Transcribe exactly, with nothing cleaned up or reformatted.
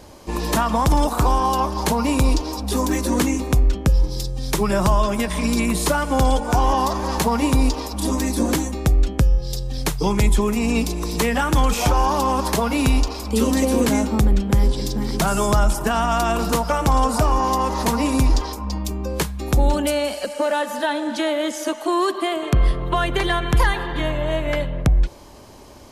تمامو خاک کنی تو میدونی، گونه های خیسم و پاک کنی تو میدونی، تو میتونی دلمو شاد کنی تو میدونی، منو از درد و غم آزاد کنی. خونه پر از رنج سکوته، وای دلم تنگه